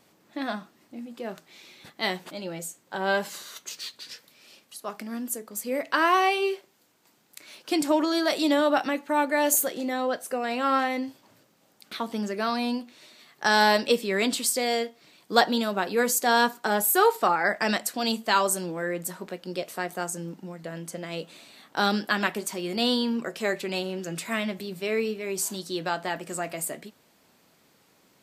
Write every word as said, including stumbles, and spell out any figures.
Oh, there we go. Uh, anyways, uh, just walking around in circles here. I can totally let you know about my progress, let you know what's going on, how things are going. Um, if you're interested, let me know about your stuff. Uh, so far, I'm at twenty thousand words. I hope I can get five thousand more done tonight. Um, I'm not going to tell you the name or character names. I'm trying to be very, very sneaky about that because, like I said, people